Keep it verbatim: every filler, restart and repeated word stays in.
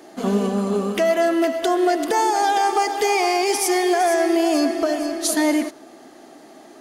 करम तुम दावत इस्लामी पर सर